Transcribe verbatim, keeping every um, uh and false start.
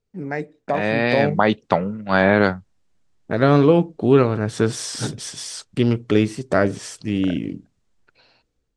É, Mythofton. Maiton era. Era uma loucura, mano, essas, essas gameplays e tais de